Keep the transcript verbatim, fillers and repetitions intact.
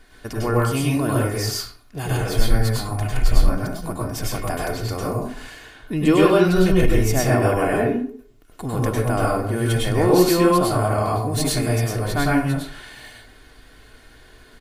networking, o lo que es las relaciones con otras personas, ¿no? Con esos contactos y todo. Yo, en mi experiencia laboral, como te he contado, yo he hecho negocios, ahora hago música desde hace dos años.